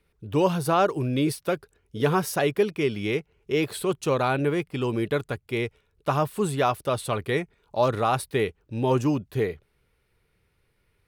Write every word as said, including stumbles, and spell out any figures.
दो हज़ार उन्नीस तक यहाँ साइकिल के लिए एक सौ चौरानवे किलोमीटर तक के तहफ़्फ़ुज़ याफ़्ता सड़कें और रास्ते मौजूद थे।